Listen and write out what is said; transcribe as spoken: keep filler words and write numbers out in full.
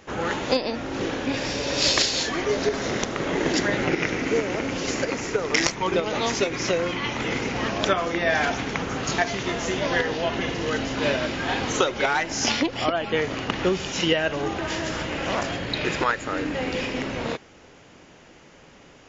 Mm-mm. Why did you... Yeah, why did you say so? Are you recording right now? So, so. So, yeah. As you can see, we're walking towards the... What's up, guys? Alright, there goes Seattle. It's my time.